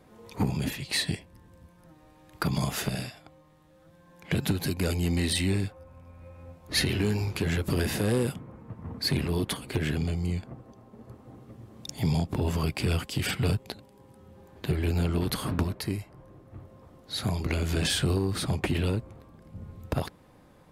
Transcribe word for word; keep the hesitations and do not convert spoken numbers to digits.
Vous me fixez. Comment faire? Le doute a gagné mes yeux. C'est l'une que je préfère, c'est l'autre que j'aime mieux. Et mon pauvre cœur qui flotte de l'une à l'autre beauté semble un vaisseau sans pilote.